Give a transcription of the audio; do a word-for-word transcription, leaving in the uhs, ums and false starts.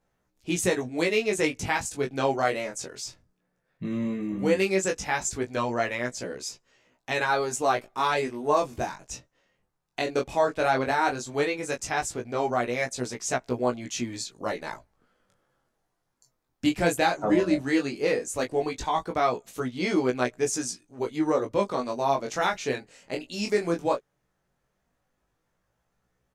He said, winning is a test with no right answers. Mm. Winning is a test with no right answers. And I was like, I love that. And the part that I would add is winning is a test with no right answers except the one you choose right now. Because that really, really is. Like when we talk about for you, and like this is what you wrote a book on, the law of attraction, and even with what